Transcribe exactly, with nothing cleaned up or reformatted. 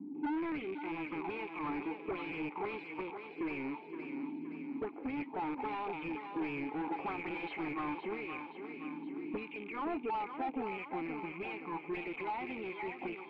Mary is a vehicle on display at Graceful Square. The freeform ground G square or the combination of all three. You can draw a block separated from the vehicle where the driving is